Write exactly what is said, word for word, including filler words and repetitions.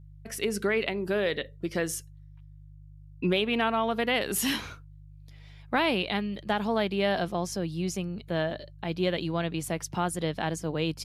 is great and good, because maybe not all of it is. Right. And that whole idea of also using the idea that you want to be sex positive as a way